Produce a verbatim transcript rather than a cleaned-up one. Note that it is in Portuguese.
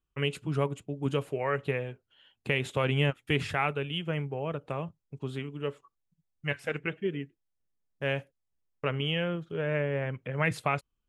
Realmente, tipo, jogo tipo God of War, que é, que é a historinha fechada ali, vai embora e tal. Inclusive, God of War é minha série preferida. É, pra mim é, é, é mais fácil.